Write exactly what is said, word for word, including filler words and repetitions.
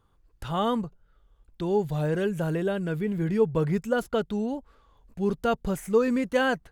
थांब, तो व्हायरल झालेला नवीन व्हिडिओ बघितलास का तू? पुरता फसलोय मी त्यात.